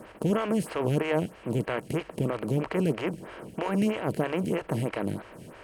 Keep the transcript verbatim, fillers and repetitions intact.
ᱠᱩᱱᱟᱹᱢᱤ ᱥᱚᱵᱷᱟ ᱨᱮᱭᱟᱜ ᱜᱚᱴᱟ ᱴᱷᱤᱠ ᱯᱚᱱᱚᱛ ᱜᱚᱢᱠᱮ ᱞᱟᱹᱜᱤᱫ ᱢᱚᱦᱱᱤ ᱟᱠᱟᱱᱤᱡ ᱮ ᱛᱟᱦᱮᱸ ᱠᱟᱱᱟ।